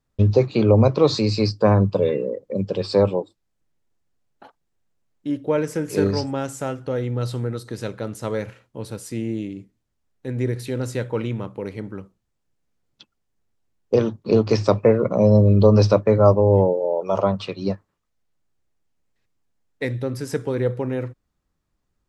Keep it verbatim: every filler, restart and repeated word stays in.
veinte kilómetros, sí, sí está entre, entre cerros. ¿Y cuál es el cerro Es, más alto ahí más o menos que se alcanza a ver? O sea, sí, en dirección hacia Colima, por ejemplo. el, el que está pe- en donde está pegado la ranchería. Entonces se podría poner